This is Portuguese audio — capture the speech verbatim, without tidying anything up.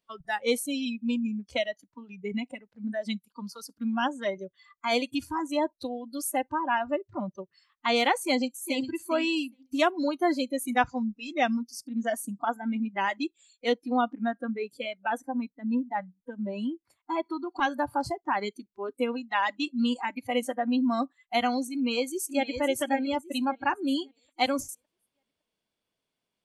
esse menino que era tipo líder, né, que era o primo da gente, como se fosse o primo mais velho, aí ele que fazia tudo, separava e pronto. Aí era assim, a gente sempre sim, foi, sim. tinha muita gente assim da família, muitos primos assim, quase da mesma idade. Eu tinha uma prima também que é basicamente da minha idade também, é tudo quase da faixa etária, tipo, eu tenho idade, a diferença da minha irmã era onze meses e a diferença da minha prima pra mim eram